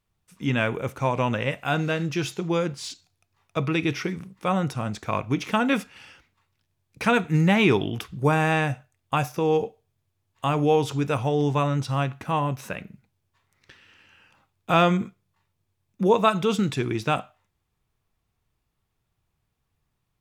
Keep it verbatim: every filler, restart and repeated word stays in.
you know, of card on it, and then just the words obligatory Valentine's card, which kind of kind of nailed where I thought I was with the whole Valentine card thing. Um, what that doesn't do is that